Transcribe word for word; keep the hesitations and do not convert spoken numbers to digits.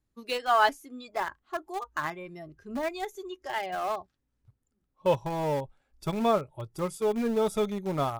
두 개가 왔습니다 하고 아래면 그만이었으니까요. 허허, 정말 어쩔 수 없는 녀석이구나.